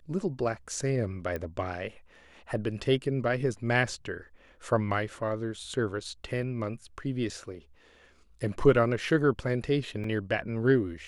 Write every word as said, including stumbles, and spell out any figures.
Little Black Sam, by the by, had been taken by his master from my father's service ten months previously, and put on a sugar plantation near Baton Rouge.